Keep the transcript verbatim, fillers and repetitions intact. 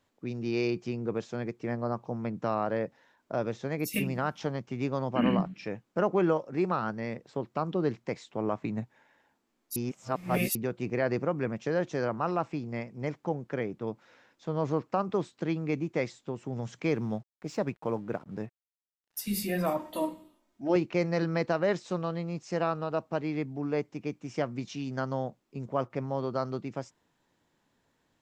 quindi hating, persone che ti vengono a commentare, eh, persone che ti Sì. minacciano e ti dicono parolacce, però quello rimane soltanto del testo alla fine. Ti fa Eh, video, ti crea dei problemi, eccetera, eccetera, ma alla fine, nel concreto, sono soltanto stringhe di testo su uno schermo, che sia piccolo o grande. Sì, sì, esatto. Vuoi che nel metaverso non inizieranno ad apparire i bulletti che ti si avvicinano in qualche modo dandoti fastidio?